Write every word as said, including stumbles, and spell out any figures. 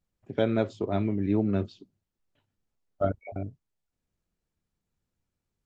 الاحتفال نفسه اهم من اليوم نفسه. ف-